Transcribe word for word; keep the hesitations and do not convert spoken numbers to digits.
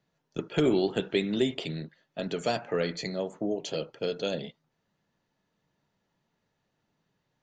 The pool had been leaking and evaporating of water per day.